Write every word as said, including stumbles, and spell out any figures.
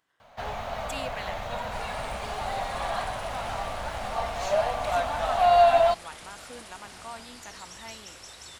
จี้ไปแล้วหวั่นมากขึ้นแล้วมันก็ยิ่งจะทำให้